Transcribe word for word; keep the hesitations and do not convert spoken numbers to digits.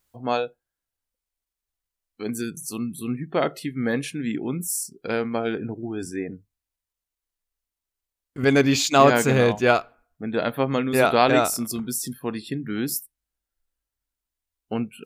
mal, wenn sie so, so einen hyperaktiven Menschen wie uns äh, mal in Ruhe sehen. Wenn er die Schnauze ja, genau. hält, ja. Wenn du einfach mal nur ja, so da liegst ja. und so ein bisschen vor dich hindöst und